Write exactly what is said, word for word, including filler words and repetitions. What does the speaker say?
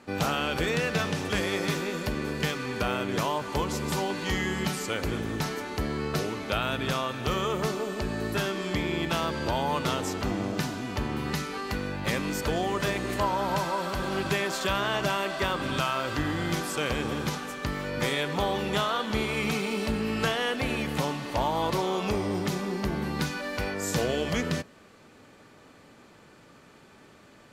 Här är den fläcken där jag först såg ljuset och där jag nötte mina barnaskor. Än står det kvar, det kära gamla huset med många minnen ifrån far och mor. Så mycket